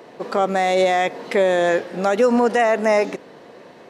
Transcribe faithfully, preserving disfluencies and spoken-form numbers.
amelyek nagyon modernek.